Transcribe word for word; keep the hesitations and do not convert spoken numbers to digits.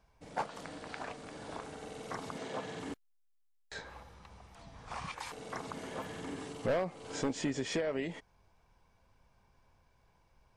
Well, since she's a Chevy,